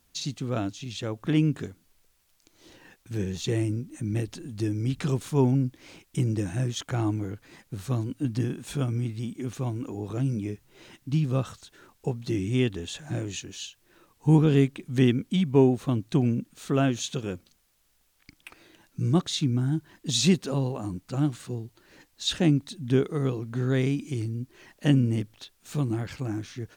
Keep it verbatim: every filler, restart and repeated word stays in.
situatie zou klinken. We zijn met de microfoon in de huiskamer van de familie van Oranje, die wacht op de heer des huizes. Hoor ik Wim Ibo van toen fluisteren. Maxima zit al aan tafel, schenkt de Earl Grey in en nipt van haar glaasje